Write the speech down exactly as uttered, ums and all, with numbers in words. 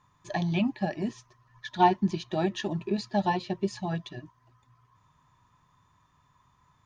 ein Lenker ist, streiten sich Deutsche und Österreicher bis heute.